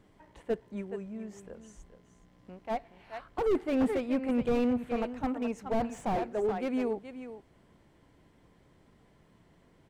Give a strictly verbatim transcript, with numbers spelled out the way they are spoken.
that you will use this. Okay? Other things that you can gain from a company's website that will give you